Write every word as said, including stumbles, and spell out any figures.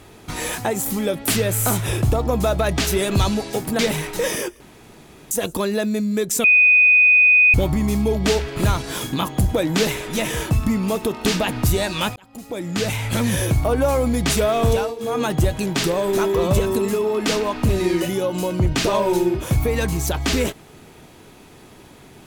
Eyes full of tears. Uh, talking about bad jam, I'm open up. Yeah. Second, let me make some. Won't be me more work now. My couple, yeah. Be moto to bad jam, my couple, yeah. Ọlọ́run mi jọ̀ọ́, mama jẹ́ kí n go. Jẹ́ kí n lówó lọ́wọ́ kí n lè rí ọmọ mi bọ́. Failure disappear.